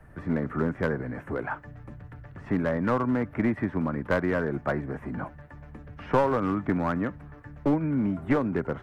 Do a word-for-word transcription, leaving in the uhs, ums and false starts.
sin la influencia de Venezuela, sin la enorme crisis humanitaria del país vecino. Solo en el último año, un millón de personas